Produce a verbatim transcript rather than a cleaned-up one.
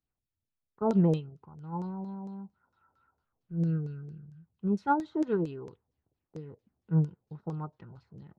がメインかな。うん。にさんしゅるいをで、うん、収まってますね。